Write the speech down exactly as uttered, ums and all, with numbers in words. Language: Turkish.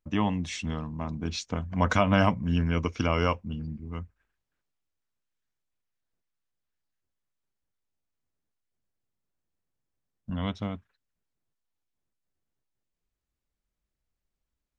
diye onu düşünüyorum ben de işte. Makarna yapmayayım ya da pilav yapmayayım gibi. Evet, evet.